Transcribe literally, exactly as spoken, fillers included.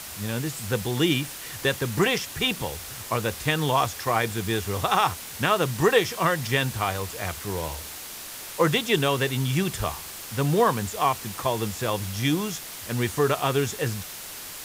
You know, this is the belief that the British people are the ten lost tribes of Israel. Ah, now the British aren't Gentiles after all. Or did you know that in Utah, the Mormons often call themselves Jews and refer to others as